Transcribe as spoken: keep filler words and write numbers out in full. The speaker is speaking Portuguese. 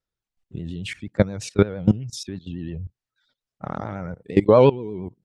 E a gente fica nessa ânsia de ah, é igual